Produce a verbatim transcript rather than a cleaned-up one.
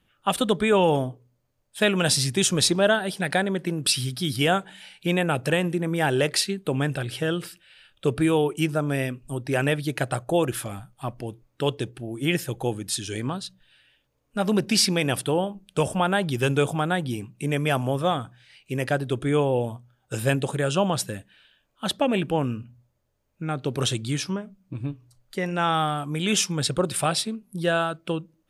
Αυτό το οποίο θέλουμε να συζητήσουμε σήμερα έχει να κάνει με την ψυχική υγεία. Είναι ένα trend, είναι μια λέξη, το mental health, το οποίο είδαμε ότι ανέβηκε κατακόρυφα από τότε που ήρθε ο COVID στη ζωή μας. Να δούμε τι σημαίνει αυτό, το έχουμε ανάγκη, δεν το έχουμε ανάγκη, είναι μια μόδα, είναι κάτι το οποίο δεν το χρειαζόμαστε. Ας πάμε λοιπόν να το προσεγγίσουμε mm-hmm. και να μιλήσουμε σε πρώτη φάση για το